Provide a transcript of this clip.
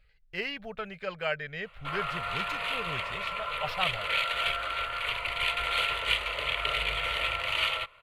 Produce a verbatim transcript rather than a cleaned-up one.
এই বোটানিক্যাল গার্ডেনে ফুলের যে বৈচিত্র্য রয়েছে সেটা অসাধারণ।